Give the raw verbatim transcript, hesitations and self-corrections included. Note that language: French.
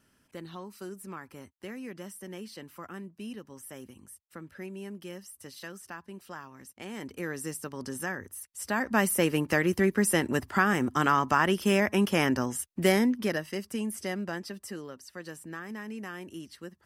Then Whole Foods Market. They're your destination for unbeatable savings. From premium gifts to show-stopping flowers and irresistible desserts. Start by saving thirty-three percent with Prime on all body care and candles. Then get a fifteen stem bunch of tulips for just nine ninety-nine each with